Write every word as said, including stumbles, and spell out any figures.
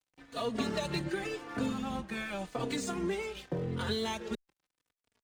Go get that degree, go girl, focus on me. Unlock